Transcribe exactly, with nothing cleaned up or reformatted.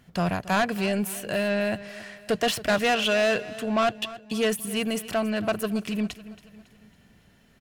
Tora, tak? Więc y, to też sprawia, że tłumacz jest z jednej strony bardzo wnikliwym